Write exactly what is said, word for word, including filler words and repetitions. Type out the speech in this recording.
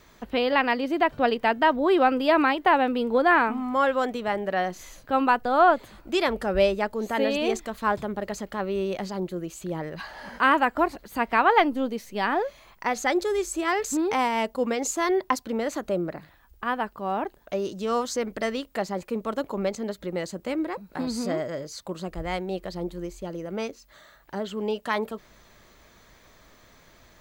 A fer l'anàlisi d'actualitat d'avui. Bon dia, Maita, benvinguda. Molt bon divendres. Com va tot? Direm que bé, ja comptant sí? els dies que falten perquè s'acabi l'any judicial. Ah, d'acord. S'acaba l'any judicial? Els anys judicials mm? eh, comencen el primer de setembre. Ah, d'acord. Jo sempre dic que els anys que importen comencen el primer de setembre, el mm-hmm. curs acadèmic, els anys judicial i de més. És l'únic any que